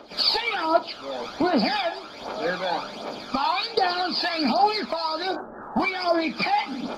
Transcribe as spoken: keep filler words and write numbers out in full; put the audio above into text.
Stay up with him, bowing down, saying, Holy Father, we are repentant